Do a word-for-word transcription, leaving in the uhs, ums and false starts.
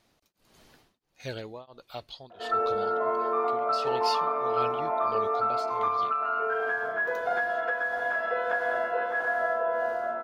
Hereward apprend de son commandant que l'insurrection aura lieu pendant le combat singulier.